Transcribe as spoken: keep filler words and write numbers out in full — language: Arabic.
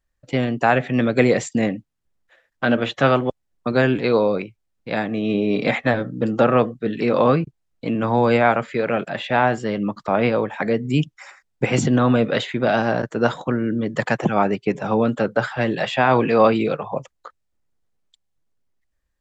انت عارف ان مجالي اسنان. انا بشتغل برضه في مجال الاي اي. يعني احنا بندرب الاي اي ان هو يعرف يقرا الاشعه زي المقطعيه والحاجات دي، بحيث ان هو ما يبقاش فيه بقى تدخل من الدكاتره بعد كده، هو انت تدخل الاشعه والاي اي يقراها لك.